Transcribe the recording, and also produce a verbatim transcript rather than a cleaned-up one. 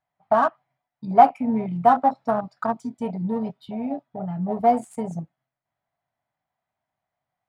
Enfin, il accumule d'importantes quantités de nourriture pour la mauvaise saison.